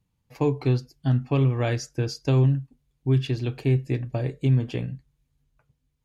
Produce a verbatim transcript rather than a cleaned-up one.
focused and pulverized the stone which is located by imaging.